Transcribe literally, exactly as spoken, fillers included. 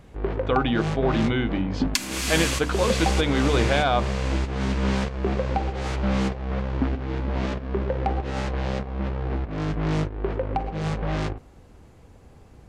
thirty or forty movies, and it's the closest thing we really have.